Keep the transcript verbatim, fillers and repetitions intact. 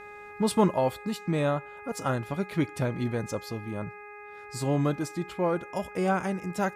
muss man oft nicht mehr als einfache Quicktime-Events absolvieren. Somit ist Detroit auch eher ein interaktives